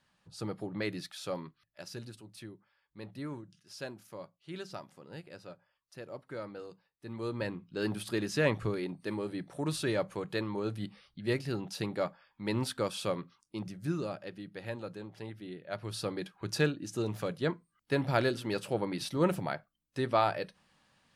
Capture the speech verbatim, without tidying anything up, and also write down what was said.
som er problematisk, som er selvdestruktiv. Men det er jo sandt for hele samfundet, ikke? Altså, tage et opgør med den måde, man lavede industrialisering på, den måde, vi producerer på, den måde, vi i virkeligheden tænker mennesker som individer, at vi behandler den planet, vi er på, som et hotel i stedet for et hjem. Den parallel, som jeg tror var mest slående for mig, det var, at